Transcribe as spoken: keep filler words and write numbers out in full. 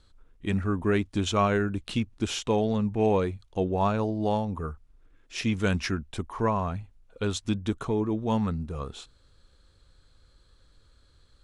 In her great desire to keep the stolen boy a while longer, she ventured to cry, as the Dakota woman does.